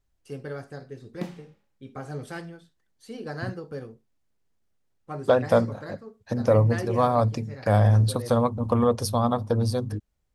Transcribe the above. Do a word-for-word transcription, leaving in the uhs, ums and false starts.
siempre va a estar de suplente y pasan los años, sí, ganando, pero cuando لا se انت acabe ese contrato, انت también لو جيت لي nadie بقى sabe quién هوديك será. يعني شفت Entonces, لما كان كل الوقت تسمع عنها في التلفزيون.